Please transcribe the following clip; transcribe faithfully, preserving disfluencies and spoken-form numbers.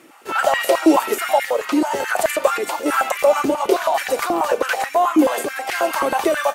Ada sebuah kisah favorit bila yang kaca sebagai jawaban. Tolong mulai bawa ketika oleh barang kebon mulai setekan kau dah lewat